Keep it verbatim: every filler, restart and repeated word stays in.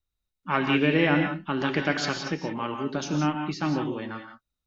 Aldi berean, aldaketak sartzeko malgutasuna izango duena.